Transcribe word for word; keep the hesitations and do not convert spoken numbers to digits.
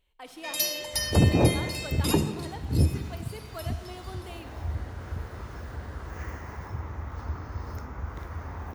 अशी आहे सरकार स्वतः तुम्हाला तुमचे पैसे परत मिळवून देईल.